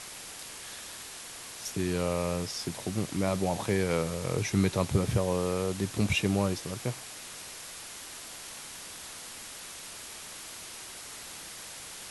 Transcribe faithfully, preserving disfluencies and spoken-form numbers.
C'est euh, c'est trop bon. Mais ah, bon, après, euh, je vais me mettre un peu à faire euh, des pompes chez moi et ça va le faire.